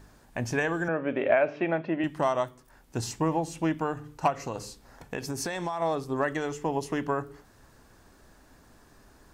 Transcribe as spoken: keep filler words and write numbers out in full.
And today we're going to review the As Seen on T V product, the Swivel Sweeper Touchless. It's the same model as the regular Swivel Sweeper,